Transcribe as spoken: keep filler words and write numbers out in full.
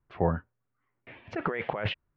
for? It's a great question.